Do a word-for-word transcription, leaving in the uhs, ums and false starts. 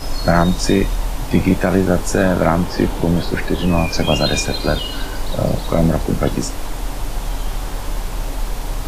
v rámci digitalizace, v rámci průmyslu čtyři tečka nula třeba za deset let kolem roku dva tisíce.